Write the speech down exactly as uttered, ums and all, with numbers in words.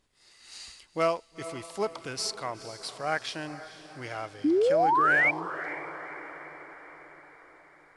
Well, if we flip this complex fraction, we have a kilogram